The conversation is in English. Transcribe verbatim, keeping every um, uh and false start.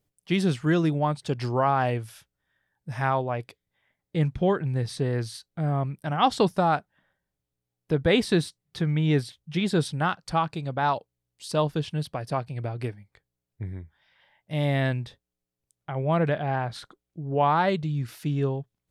Jesus really wants to drive how like important this is. Um, and I also thought the basis to me is Jesus not talking about selfishness by talking about giving. Mm-hmm. And I wanted to ask, why do you feel